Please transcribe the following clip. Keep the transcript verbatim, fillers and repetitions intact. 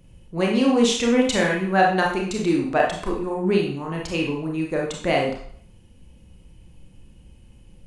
When you wish to return, you have nothing to do but to put your ring on a table when you go to bed.